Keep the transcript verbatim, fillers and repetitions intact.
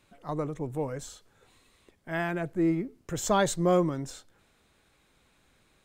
other little voice. And at the precise moment,